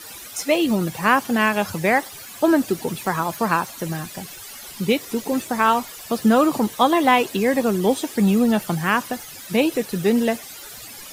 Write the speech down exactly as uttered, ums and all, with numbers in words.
tweehonderd Havenaren gewerkt om een toekomstverhaal voor Haven te maken. Dit toekomstverhaal was nodig om allerlei eerdere losse vernieuwingen van Haven beter te bundelen